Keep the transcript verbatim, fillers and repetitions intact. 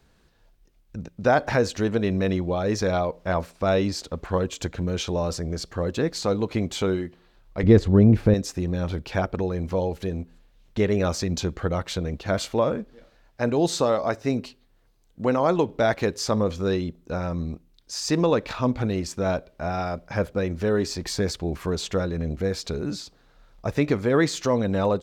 That has driven in many ways our, our phased approach to commercialising this project. So looking to, I guess, ring fence the amount of capital involved in getting us into production and cash flow. Yeah. And also, I think when I look back at some of the um, similar companies that uh, have been very successful for Australian investors, I think a very strong analogy